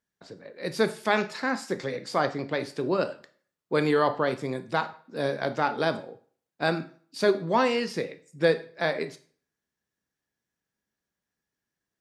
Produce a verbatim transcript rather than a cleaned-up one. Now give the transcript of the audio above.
It's a fantastically exciting place to work when you're operating at that uh, at that level. Um, so why is it that uh, it's